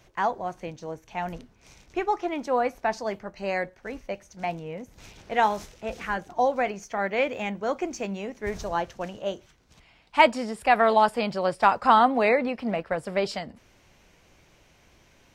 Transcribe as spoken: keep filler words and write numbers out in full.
out Los Angeles County. People can enjoy specially prepared prefixed menus. It, all, it has already started and will continue through July twenty-eighth. Head to discover los angeles dot com where you can make reservations.